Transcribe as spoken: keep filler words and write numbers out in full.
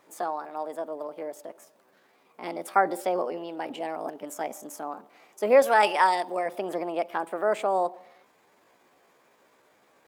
so on, and all these other little heuristics. And it's hard to say what we mean by general and concise and so on. So here's where, I, uh, where things are going to get controversial.